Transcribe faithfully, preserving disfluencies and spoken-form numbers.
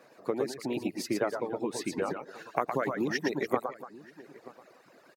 Konec knihy Sirakovho syna, ako aj dnešnej evanjelie,